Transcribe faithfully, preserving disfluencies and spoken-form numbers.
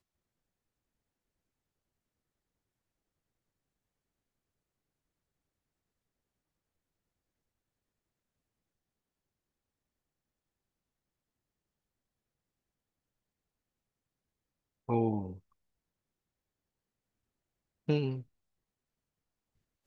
Ồ. Ừ.